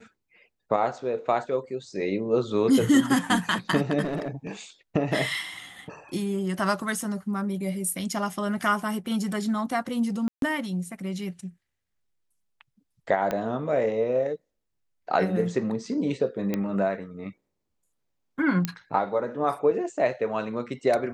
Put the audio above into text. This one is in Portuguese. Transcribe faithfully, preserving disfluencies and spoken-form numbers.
Fácil é, fácil é o que eu sei, os outros é tudo difícil. E eu tava conversando com uma amiga recente, ela falando que ela tá arrependida de não ter aprendido mandarim, você acredita? Caramba, é. Ali deve É. ser muito sinistro aprender mandarim, né? Hum, Agora, de uma coisa é certa, é uma língua que te abre